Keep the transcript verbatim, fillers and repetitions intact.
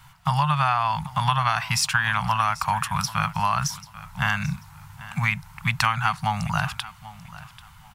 A lot of our a lot of our history and a lot of our culture was verbalized, and we we don't have long left.